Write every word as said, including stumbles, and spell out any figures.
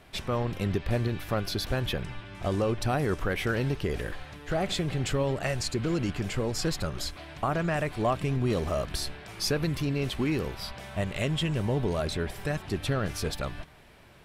wishbone independent front suspension, a low tire pressure indicator, traction control and stability control systems, automatic locking wheel hubs, seventeen inch wheels, an engine immobilizer theft deterrent system.